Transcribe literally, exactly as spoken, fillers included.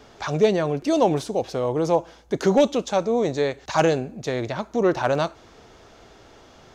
방대한 양을 뛰어넘을 수가 없어요. 그래서 그것조차도 이제 다른 이제 그냥 학부를 다른 학